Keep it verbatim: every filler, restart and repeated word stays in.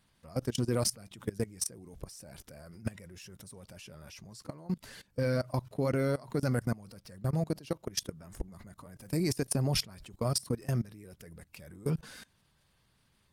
és azért azt látjuk, hogy az egész Európa szerte megerősödött az oltás ellenes mozgalom, akkor, akkor az emberek nem oltatják be magukat, és akkor is többen fognak meghalni. Tehát egész egyszerűen most látjuk azt, hogy emberi életekbe kerül,